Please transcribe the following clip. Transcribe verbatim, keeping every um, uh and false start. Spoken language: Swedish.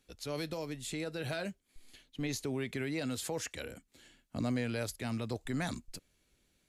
Så har vi David Tjäder här, som är historiker och genusforskare. Han har mer läst gamla dokument.